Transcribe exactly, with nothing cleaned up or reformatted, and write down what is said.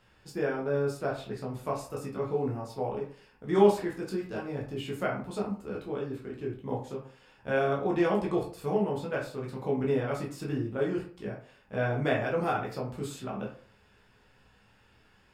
Justerande slash liksom fasta situationen ansvarig. Vid årsskiftet så gick det ner till tjugofem procent, tror jag I F K gick ut med också. Eh, och det har inte gått för honom sedan dess att liksom kombinera sitt civila yrke eh, med de här liksom pusslande.